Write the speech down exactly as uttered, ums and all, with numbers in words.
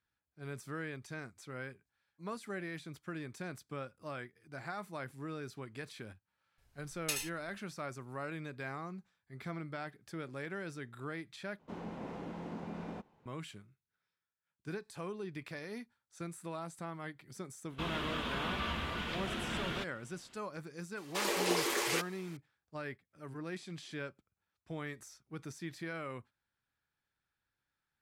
and it's very intense, right? Most radiation's pretty intense, but like the half-life really is what gets you. And so your exercise of writing it down and coming back to it later is a great check. Motion. Did it totally decay since the last time I, since the, when I wrote it down? Or is it still there? Is it still, is it worth me burning like a relationship points with the C T O